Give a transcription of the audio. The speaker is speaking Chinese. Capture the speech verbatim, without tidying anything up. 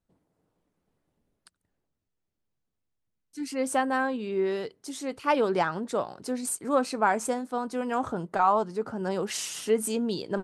就是相当于，就是它有两种，就是如果是玩先锋，就是那种很高的，就可能有十几米那